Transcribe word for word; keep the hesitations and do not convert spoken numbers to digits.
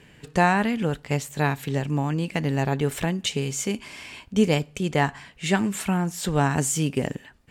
l'Orchestra Filarmonica della Radio francese diretti da Jean-François Ziegel.